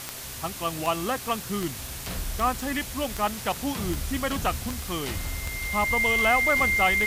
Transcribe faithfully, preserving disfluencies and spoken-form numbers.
ทั้งกลางวันและกลางคืนการใช้ลิฟต์ร่วมกันกับผู้อื่นที่ไม่รู้จักคุ้นเคยหากประเมินแล้วไม่มั่นใจใน